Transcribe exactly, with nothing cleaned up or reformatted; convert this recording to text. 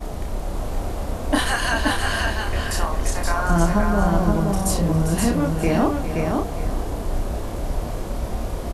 자, 한번 질문을 해볼게요.